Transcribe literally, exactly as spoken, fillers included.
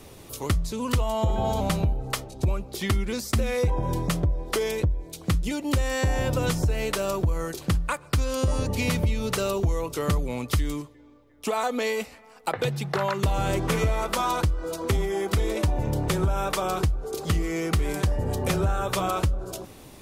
for too long. Want you to stay, babe. You'd never say the word. I could give you the world, girl, won't you try me? I bet you gon' like it. Lava, yeah, me, lava, yeah, me, lava.